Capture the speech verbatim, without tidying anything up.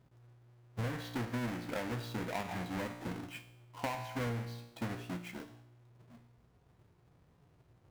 Most of these are listed on his webpage, Crossroads to the Future.